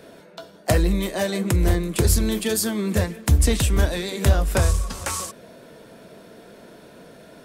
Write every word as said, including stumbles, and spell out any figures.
Əlini əlimdən, gözünü gözümdən çəkmə ey afət.